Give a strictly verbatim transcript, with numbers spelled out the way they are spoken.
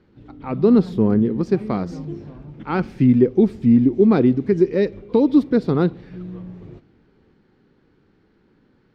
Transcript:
A dona Sônia, você faz a filha, o filho, o marido, quer dizer, é, todos os personagens...